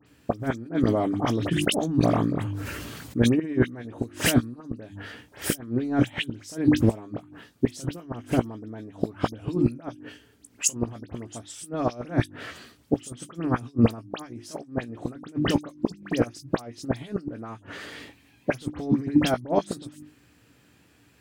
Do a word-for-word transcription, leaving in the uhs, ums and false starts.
vänner med varandra. Alla tycker om varandra. Men nu är ju människor främmande. Främlingar hälsar inte varandra. Vissa av de här främmande människor hade hundar som de hade på något slags snöre. Och sen så kunde de här hundarna bajsa och människorna kunde plocka upp deras bajs med händerna. Alltså på militärbasen så